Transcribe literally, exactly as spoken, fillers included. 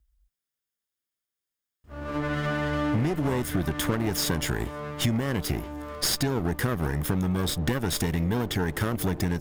Midway through the twentieth century, humanity, still recovering from the most devastating military conflict in its